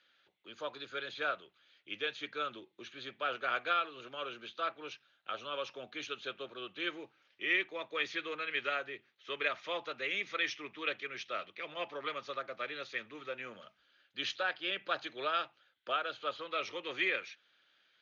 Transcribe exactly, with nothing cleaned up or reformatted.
com enfoque diferenciado, identificando os principais gargalos, os maiores obstáculos, as novas conquistas do setor produtivo e com a conhecida unanimidade sobre a falta de infraestrutura aqui no Estado, que é o maior problema de Santa Catarina, sem dúvida nenhuma. Destaque em particular para a situação das rodovias.